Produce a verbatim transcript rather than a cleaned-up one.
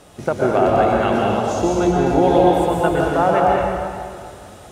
La proprietà privata in auto assume un ruolo fondamentale